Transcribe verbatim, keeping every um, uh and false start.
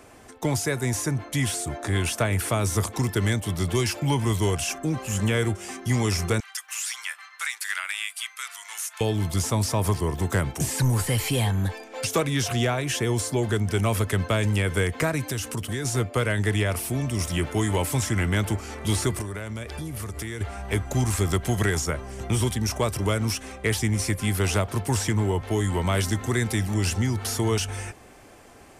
Com sede em Santo Tirso, que está em fase de recrutamento de dois colaboradores, um cozinheiro e um ajudante de cozinha, para integrarem a equipa do novo polo de São Salvador do Campo. Smooth F M. Histórias reais é o slogan da nova campanha da Caritas Portuguesa para angariar fundos de apoio ao funcionamento do seu programa Inverter a Curva da Pobreza. Nos últimos quatro anos, esta iniciativa já proporcionou apoio a mais de quarenta e duas mil pessoas